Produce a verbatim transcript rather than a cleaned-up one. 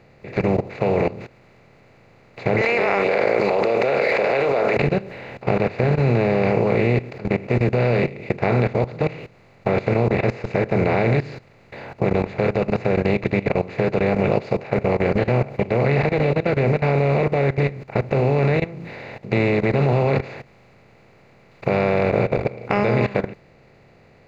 يقتلوا فورا. فانت الموضوع ده تقاله بعد كده علشان آه، هو ايه بيبتدي بقى يتعنف اكتر، علشان هو بيحس ساعتها ان عاجز، وانه مش هيقدر مثلا يجري او مش هيقدر يعمل ابسط حاجة هو بيعملها، اللي هو اي حاجة بيعملها بيعملها على اربع رجلين، حتى وهو نايم بي- بينام وهو واقف. فده اه بيخليه